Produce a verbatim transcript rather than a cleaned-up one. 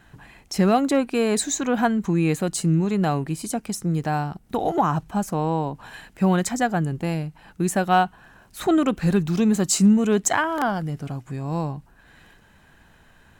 제왕절개 수술을 한 부위에서 진물이 나오기 시작했습니다. 너무 아파서 병원에 찾아갔는데 의사가 손으로 배를 누르면서 진물을 짜내더라고요.